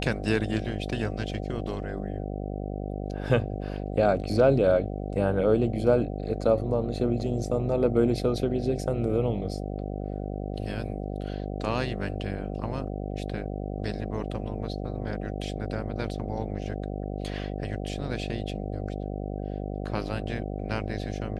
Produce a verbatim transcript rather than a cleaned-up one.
uyurken diğeri geliyor işte yanına çekiyor, o da oraya uyuyor. Ya güzel ya. Yani öyle güzel etrafında anlaşabileceğin insanlarla böyle çalışabileceksen neden olmasın? Yani daha iyi bence ya. Ama işte belli bir ortamın olması lazım. Eğer yurt dışında devam edersem o olmayacak. Ya yurt dışında da şey için gidiyorum işte. Kazancı neredeyse şu an